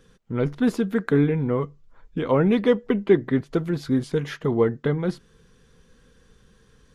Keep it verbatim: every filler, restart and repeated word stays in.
Not specifically, no. You only get better grades of research the one time as